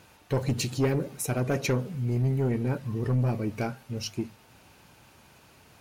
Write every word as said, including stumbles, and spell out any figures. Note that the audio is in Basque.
Toki txikian zaratatxo ñimiñoena bonba baita, noski.